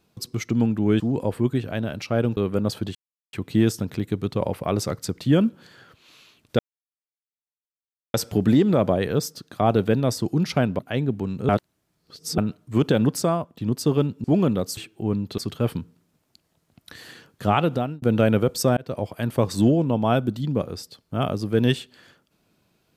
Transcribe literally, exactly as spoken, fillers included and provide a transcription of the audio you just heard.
Bestimmung durch, du auch wirklich eine Entscheidung, wenn das für dich okay ist, dann klicke bitte auf alles akzeptieren. Das Problem dabei ist, gerade wenn das so unscheinbar eingebunden ist, dann wird der Nutzer, die Nutzerin gezwungen dazu und zu treffen. Gerade dann, wenn deine Webseite auch einfach so normal bedienbar ist. Ja, also wenn ich